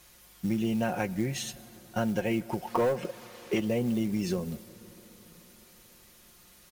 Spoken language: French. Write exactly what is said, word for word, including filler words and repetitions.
Milena Agus, Andrei Kurkov et Lane Levison.